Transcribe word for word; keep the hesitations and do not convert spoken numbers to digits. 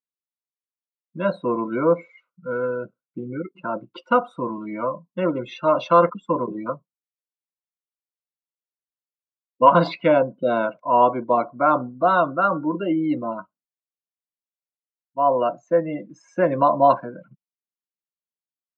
Ne soruluyor? Ee, bilmiyorum ki abi. Kitap soruluyor. Ne bileyim şarkı soruluyor. Başkentler. Abi bak ben ben ben burada iyiyim ha. Vallahi seni seni ma mahvederim.